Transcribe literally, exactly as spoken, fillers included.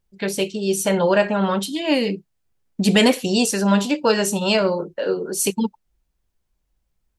Porque eu sei que cenoura tem um monte de, de benefícios, um monte de coisa assim. Eu, eu sigo.